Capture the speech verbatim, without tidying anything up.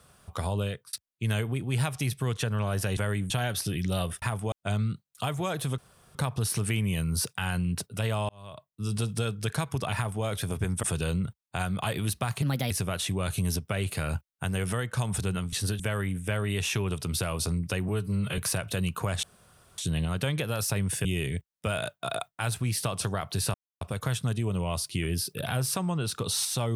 alcoholics. You know, we, we have these broad generalizations, very, which I absolutely love. Have um, I've worked with a couple of Slovenians, and they are the the the couple that I have worked with have been confident. Um, I, it was back in my days of actually working as a baker, and they were very confident and very very assured of themselves, and they wouldn't accept any questioning. And I don't get that same for you. But uh, as we start to wrap this up, a question I do want to ask you is, as someone that's got so